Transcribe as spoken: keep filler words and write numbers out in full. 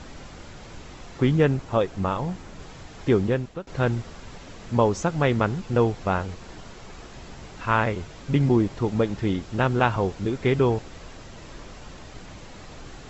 Quý nhân Hợi Mão. Tiểu nhân Tuất Thân. Màu sắc may mắn nâu vàng. hai. Đinh Mùi thuộc mệnh Thủy, nam La Hầu, nữ Kế Đô.